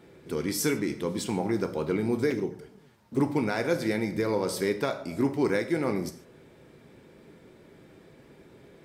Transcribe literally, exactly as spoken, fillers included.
teritoriji Srbije. To bismo mogli da podelimo u dve grupe. Grupu najrazvijenijih delova sveta i grupu regionalnih